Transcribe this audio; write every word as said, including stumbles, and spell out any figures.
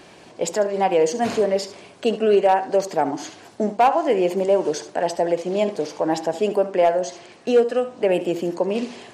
extraordinaria de subvenciones que incluirá dos tramos. Un pago de diez mil euros para establecimientos con hasta cinco empleados y otro de veinticinco mil